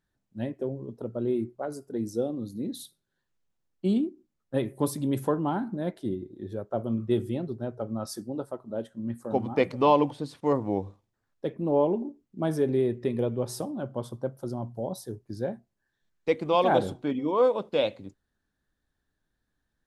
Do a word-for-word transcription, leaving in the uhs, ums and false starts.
né? Então, eu trabalhei quase três anos nisso e né, consegui me formar, né? Que eu já estava me devendo, né? Estava na segunda faculdade que eu me formava. Como tecnólogo você se formou? Tecnólogo, mas ele tem graduação, né? Eu posso até fazer uma pós, se eu quiser. Tecnólogo Cara, é superior ou técnico?